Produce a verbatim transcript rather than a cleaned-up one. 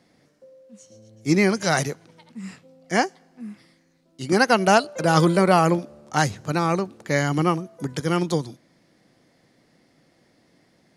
ഇനിയാണ് കാര്യം. ഏ ഇങ്ങനെ കണ്ടാൽ രാഹുലിനെ ഒരാളും ആയി ഇപ്പനാളും കേമനാണ് മിടുക്കനാണെന്ന് തോന്നും.